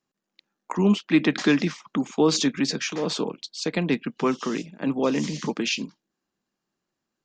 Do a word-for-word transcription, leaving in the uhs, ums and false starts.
Crooms pleaded guilty to first-degree sexual assault, second-degree burglary, and violating probation.